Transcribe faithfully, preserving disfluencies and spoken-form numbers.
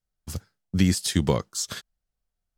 these two books.